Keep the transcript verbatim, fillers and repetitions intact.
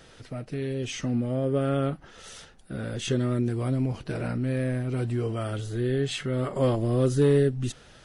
خدمت شما و شنوندگان محترم رادیو ورزش و آغاز